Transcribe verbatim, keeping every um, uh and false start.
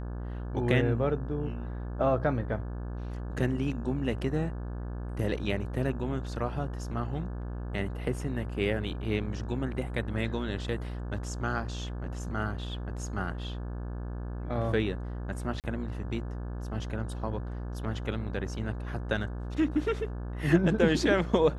وكان وبرضو مم. اه كمل كمل. كان ليه جملة كده، تل... يعني تلات جمل بصراحة تسمعهم، يعني تحس انك يعني هي مش جمل ضحك قد ما هي جمل ارشاد. ما تسمعش ما تسمعش ما تسمعش، اه حرفيا. ما تسمعش كلام اللي في البيت، ما تسمعش كلام صحابك، ما تسمعش كلام مدرسينك، حتى انا. انت مش فاهم هو